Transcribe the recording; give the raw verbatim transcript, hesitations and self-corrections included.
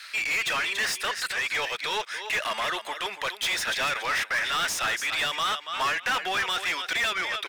એ જાણીને સ્તબ્ધ થઈ ગયો હતો કે અમારું કુટુંબ પચીસ હજાર વર્ષ પહેલા સાઇબિરિયામાં માલ્ટા બોયમાંથી ઉતરી આવ્યું હતું.